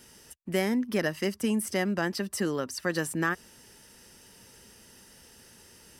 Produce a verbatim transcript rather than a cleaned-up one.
Then get a fifteen stem bunch of tulips for just nine dollars.